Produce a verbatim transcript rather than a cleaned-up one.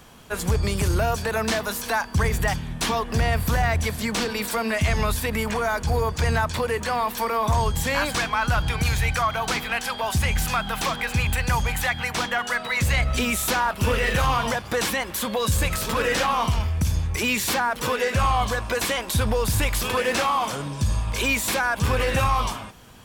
With me, your love that'll never stop. Raise that twelfth man flag if you really from the Emerald City where I grew up, and I put it on for the whole team. I spread my love through music all the way from the two oh six. Motherfuckers need to know exactly what I represent. East side, put it on. Represent two oh six, put it on. East side, put it on. Represent two oh six, put it on. East side, put it on.